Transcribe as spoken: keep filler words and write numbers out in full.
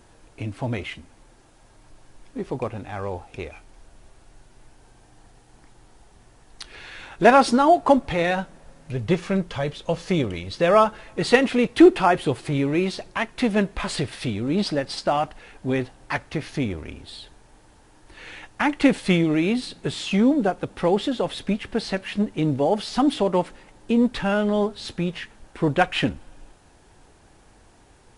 information. We forgot an arrow here. Let us now compare the different types of theories. There are essentially two types of theories, active and passive theories. Let's start with active theories. Active theories assume that the process of speech perception involves some sort of internal speech production.